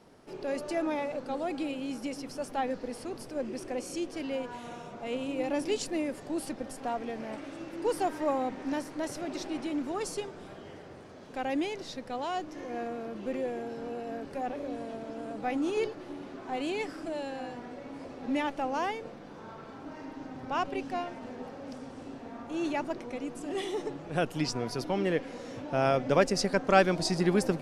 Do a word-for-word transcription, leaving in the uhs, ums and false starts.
То есть тема экологии и здесь и в составе присутствует, без красителей, и различные вкусы представлены. Вкусов на, на сегодняшний день восемь. Карамель, шоколад, э, э, кар, э, ваниль, орех, э, мята, лайм, паприка и яблоко корицы. Отлично, вы все вспомнили. Давайте всех отправим посетителей выставки